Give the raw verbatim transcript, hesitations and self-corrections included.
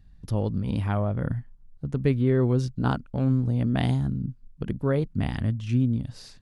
told me, however, that the big ear was not only a man, but a great man, a genius,